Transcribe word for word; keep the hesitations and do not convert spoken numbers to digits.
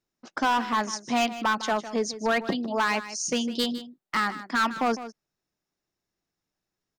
Kafka has spent much of his working life singing and composing